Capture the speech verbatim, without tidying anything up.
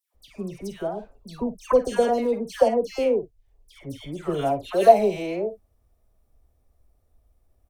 किमतीच्या दुप्पट दराने विकत आहेत ते. किती धनास्पद आहे.